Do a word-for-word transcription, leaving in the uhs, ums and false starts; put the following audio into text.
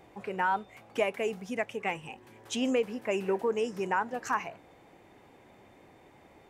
उनके नाम कैकई भी रखे गए हैं। चीन में भी कई लोगों ने ये नाम रखा है।